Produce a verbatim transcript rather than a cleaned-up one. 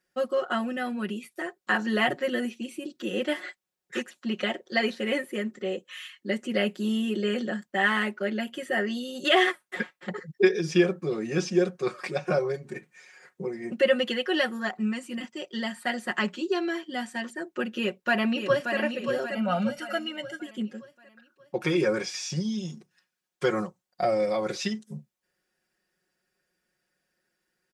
poco a una humorista hablar de lo difícil que era explicar la diferencia entre los chilaquiles, los tacos, las quesadillas. Es cierto, y es cierto, claramente. Porque... Pero me quedé con la duda, mencionaste la salsa. ¿A qué llamas la salsa? Porque para mí puede estar referido a muchos condimentos distintos. Ok, a ver, sí, pero no. A, a ver, sí.